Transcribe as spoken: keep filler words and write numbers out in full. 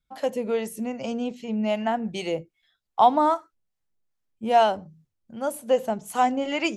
kategorisinin en iyi filmlerinden biri. Ama ya nasıl desem sahneleri